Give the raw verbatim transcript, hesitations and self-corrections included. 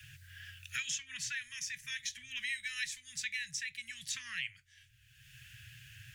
I also want to say a massive thanks to all of you guys for once again taking your time